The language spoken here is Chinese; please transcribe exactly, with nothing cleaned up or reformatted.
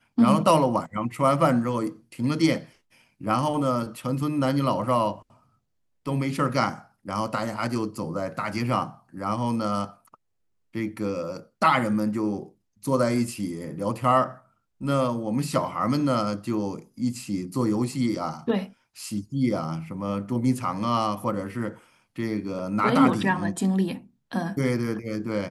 然后嗯到了晚上吃完饭之后停了电，然后呢，全村男女老少都没事儿干，然后大家就走在大街上，然后呢，这个大人们就坐在一起聊天儿，那我们小孩儿们呢就一起做游戏啊、对，喜剧啊、什么捉迷藏啊，或者是这个拿我也有这样的大顶。经历。嗯。对对对对，